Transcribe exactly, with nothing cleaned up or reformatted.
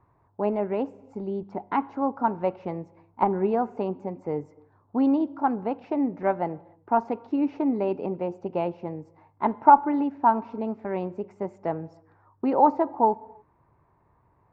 When arrests lead to actual convictions and real sentences, we need conviction-driven, prosecution-led investigations and properly functioning forensic systems. We also call